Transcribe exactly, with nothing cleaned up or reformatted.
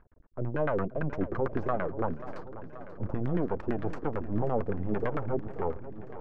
and now an entry caught his eye at once, and he knew that he had discovered more than he had ever heard before.